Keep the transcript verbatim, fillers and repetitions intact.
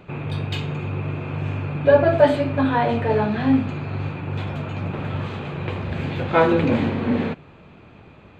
Dapat pa-sweet na kain ka lang, Han. Sa kanan mo.